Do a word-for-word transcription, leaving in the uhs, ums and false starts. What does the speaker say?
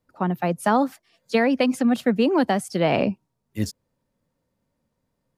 Quantified Self. Jerry, thanks so much for being with us today. It's